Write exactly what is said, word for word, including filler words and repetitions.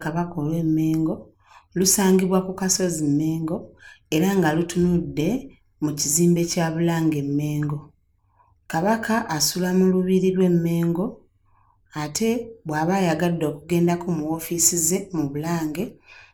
Kabaka olw'e Mmengo lusangibwa ku kasozi Mmengo era nga lutunudde mu kizimbe kya Bulange Mmengo. Kabaka asula mu lubiri lw'e Mmengo ate bw'aba ayagadde okugendako mu woofiisi ze mu Bulange